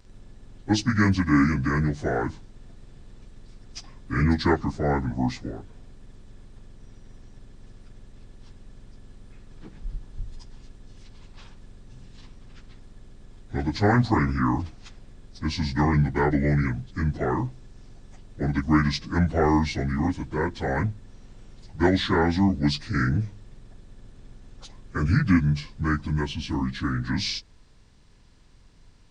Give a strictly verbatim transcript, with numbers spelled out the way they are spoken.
Let's begin today in Daniel five. Daniel chapter five and verse one. Now the time frame here, this is during the Babylonian Empire, one of the greatest empires on the earth at that time. Belshazzar was king, and he didn't make the necessary changes